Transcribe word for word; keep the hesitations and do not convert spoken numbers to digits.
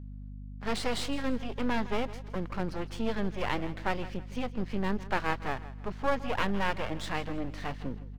Recherchieren Sie immer selbst und konsultieren Sie einen qualifizierten Finanzberater, bevor Sie Anlageentscheidungen treffen.